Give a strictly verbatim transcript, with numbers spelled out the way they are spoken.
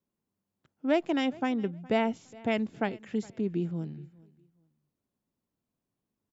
Where can I find the best Pan Fried Crispy Bee Hoon?